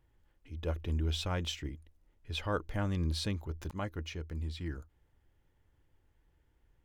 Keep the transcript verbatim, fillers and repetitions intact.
He ducked into a side street, his heart pounding in sync with the microchip in his ear.